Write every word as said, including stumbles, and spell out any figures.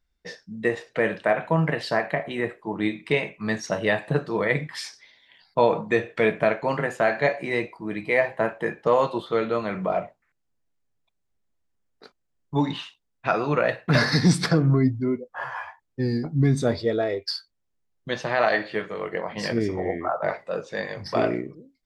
¿Despertar con resaca y descubrir que mensajeaste a tu ex? ¿O despertar con resaca y descubrir que gastaste todo tu sueldo en el bar? Uy, está dura esta. Está muy dura. Eh, mensaje a la ex. Mensaje a la ex, ¿cierto? Porque imagínate, ese poco Sí, plata gastarse en el bar. sí.